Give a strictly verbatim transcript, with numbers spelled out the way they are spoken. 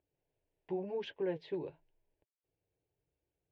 bugmuskulatur